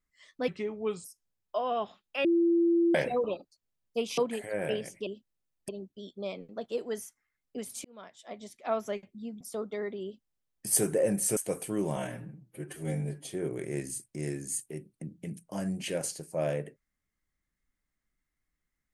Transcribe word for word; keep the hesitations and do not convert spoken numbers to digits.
Like, like it was. Oh, and they showed it. They showed okay. his face getting, getting beaten in. Like it was, it was too much. I just, I was like, you so dirty. So the and so the through line between the two is is it, an, an unjustified